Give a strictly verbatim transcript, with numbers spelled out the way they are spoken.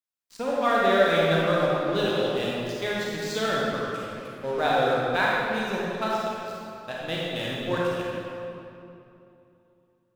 So are there a number of political and scarce concern virtues, or rather faculties and customs, that make men fortunate.